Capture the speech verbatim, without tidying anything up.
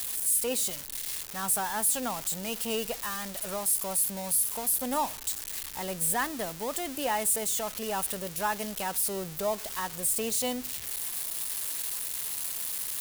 station. NASA astronaut Nick Hague and Roscosmos cosmonaut Alexander boarded the I S S shortly after the Dragon capsule docked at the station.